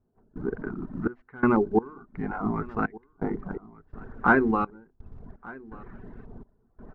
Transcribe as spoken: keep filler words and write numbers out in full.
this kind of work, you know. It's like I, I, I love it. I love it.